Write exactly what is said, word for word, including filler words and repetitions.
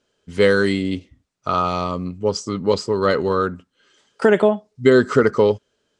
very um, what's the what's the right word? Critical. Very critical